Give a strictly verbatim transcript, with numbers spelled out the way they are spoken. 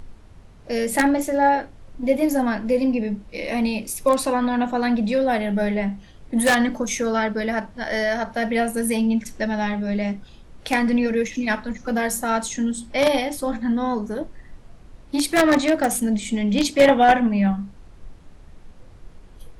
Ee, sen mesela dediğim zaman dediğim gibi e, hani spor salonlarına falan gidiyorlar ya böyle düzenli koşuyorlar böyle hatta e, hatta biraz da zengin tiplemeler böyle kendini yoruyor şunu yaptım şu kadar saat şunu e sonra ne oldu? Hiçbir amacı yok aslında düşününce hiçbir yere varmıyor.